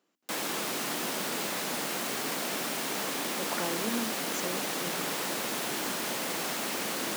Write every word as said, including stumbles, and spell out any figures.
украина целый фильм